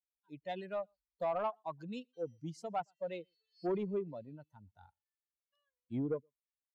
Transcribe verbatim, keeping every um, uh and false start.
इटालीर तरल अग्नि और विष बाष्प पोड़ी होई मरी न थांता। यूरोप